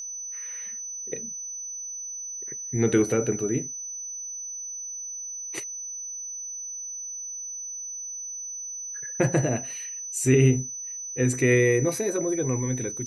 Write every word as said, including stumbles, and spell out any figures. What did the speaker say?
Eh, ¿No te gustaba tanto Dee? Sí, es que, no sé, esa música normalmente la escucho